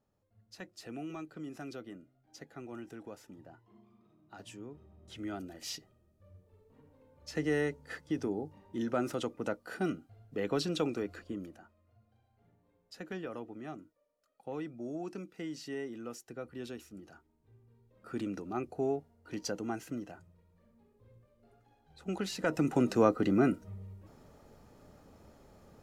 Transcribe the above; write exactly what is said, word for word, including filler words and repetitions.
책 제목만큼 인상적인 책 한 권을 들고 왔습니다. 아주 기묘한 날씨. 책의 크기도 일반 서적보다 큰 매거진 정도의 크기입니다. 책을 열어보면 거의 모든 페이지에 일러스트가 그려져 있습니다. 그림도 많고 글자도 많습니다. 손글씨 같은 폰트와 그림은